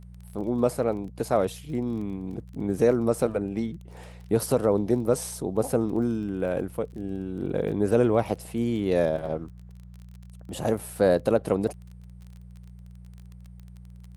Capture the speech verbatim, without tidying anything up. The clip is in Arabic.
نقول مثلا تسعة وعشرين نزال مثلا ليه يخسر راوندين بس، ومثلا نقول الف... النزال الواحد فيه آه، مش عارف، ثلاث راوندات